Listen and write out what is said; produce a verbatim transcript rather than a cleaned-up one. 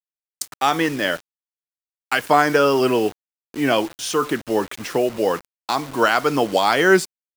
I'm in there. I find a little, you know, circuit board, control board. I'm grabbing the wires.